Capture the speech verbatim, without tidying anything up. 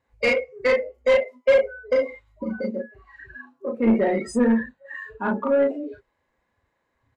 Okay, guys, uh, I'm going.